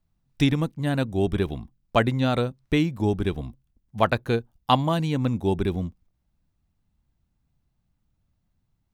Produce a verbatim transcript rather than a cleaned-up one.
തിരുമജ്ഞാന ഗോപുരവും പടിഞ്ഞാറ് പേയ് ഗോപുരവും വടക്ക് അമ്മാനിയമ്മൻ ഗോപുരവും